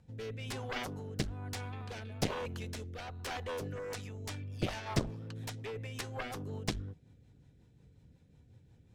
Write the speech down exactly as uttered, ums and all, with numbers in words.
Baby, you are good. Can take you to Papa, they know you. Yeah, baby, you are good.